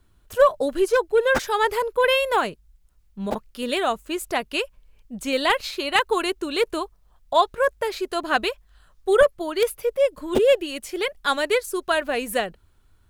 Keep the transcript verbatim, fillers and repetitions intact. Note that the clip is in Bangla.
মাত্র অভিযোগগুলোর সমাধান করেই নয়, মক্কেলের অফিসটাকে জেলার সেরা করে তুলে তো অপ্রত্যাশিতভাবে পুরো পরিস্থিতি ঘুরিয়ে দিয়েছিলেন আমাদের সুপারভাইজার!